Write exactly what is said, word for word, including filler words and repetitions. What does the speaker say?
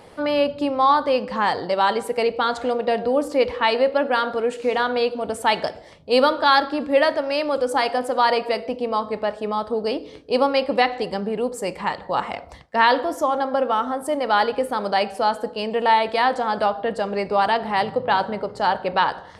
में एक की मौत, एक घायल। नेवाली से करीब पाँच किलोमीटर दूर स्टेट हाईवे पर ग्राम पुरुषखेड़ा में एक मोटरसाइकिल एवं कार की भिड़ंत में मोटरसाइकिल सवार एक व्यक्ति की मौके पर ही मौत हो गई एवं एक व्यक्ति गंभीर रूप से घायल हुआ है। घायल को सौ नंबर वाहन से नेवाली के सामुदायिक स्वास्थ्य केंद्र लाया गया, जहां डॉक्टर जमरे द्वारा घायल को प्राथमिक उपचार के बाद